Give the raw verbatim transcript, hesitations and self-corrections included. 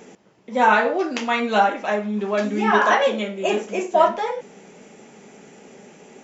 ya I won't mind lah if I'm the one doing the talking and they just listen